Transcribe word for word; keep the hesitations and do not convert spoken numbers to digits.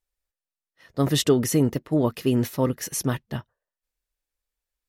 De förstod sig inte på kvinnfolks smärta.